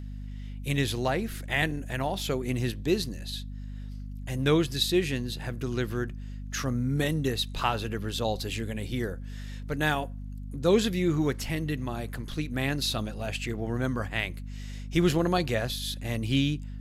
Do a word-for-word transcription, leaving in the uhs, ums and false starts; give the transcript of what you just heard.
in his life and, and also in his business. And those decisions have delivered tremendous positive results, as you're going to hear. But now, those of you who attended my Complete Man Summit last year will remember Hank. He was one of my guests, and he